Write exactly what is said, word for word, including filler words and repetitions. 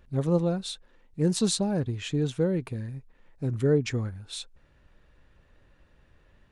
Nevertheless, in society she is very gay and very joyous.